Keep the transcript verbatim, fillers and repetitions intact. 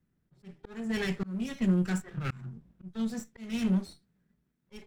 sectores de la economía que nunca cerraron. Entonces tenemos eh,